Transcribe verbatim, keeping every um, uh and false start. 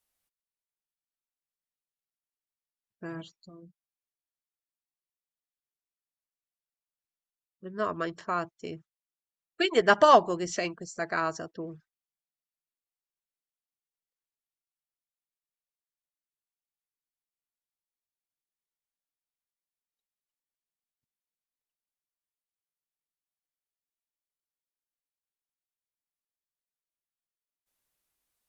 certo. No, ma infatti. Quindi è da poco che sei in questa casa tu.